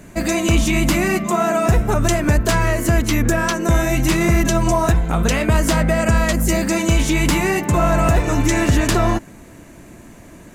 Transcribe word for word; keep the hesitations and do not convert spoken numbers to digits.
Не щадит порой, а время тает за тебя, но иди домой. А время забирает всех и не щадит порой, ну где же дом?